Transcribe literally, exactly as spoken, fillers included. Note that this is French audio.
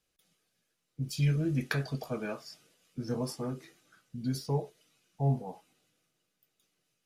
dix rue des Quatre Traverses, zéro cinq, deux cents Embrun